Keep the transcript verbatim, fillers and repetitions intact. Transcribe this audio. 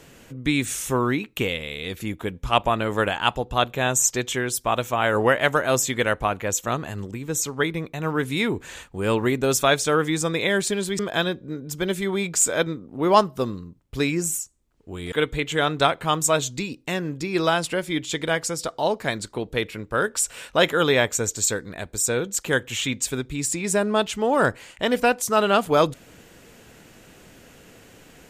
Be freaky if you could pop on over to Apple Podcasts, Stitcher, Spotify, or wherever else you get our podcast from and leave us a rating and a review. We'll read those five-star reviews on the air as soon as we... And it, it's been a few weeks, and we want them. Please? We go to patreon.com slash DND Last Refuge to get access to all kinds of cool patron perks, like early access to certain episodes, character sheets for the P Cs, and much more. And if that's not enough, well...